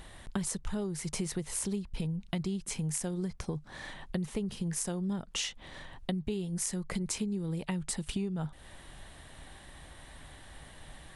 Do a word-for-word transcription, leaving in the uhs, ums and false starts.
I suppose it is with sleeping and eating so little, and thinking so much, and being so continually out of humour.